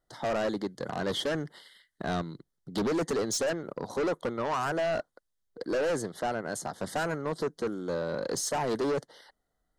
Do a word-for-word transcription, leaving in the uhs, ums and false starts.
تحور عالي جدا، علشان جبلة الانسان خلق ان هو على لازم فعلا اسعى. ففعلا نقطة السعي ديت